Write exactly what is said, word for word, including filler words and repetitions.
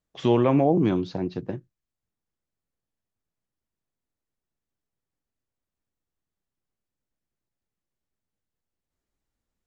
Zorlama olmuyor mu sence de?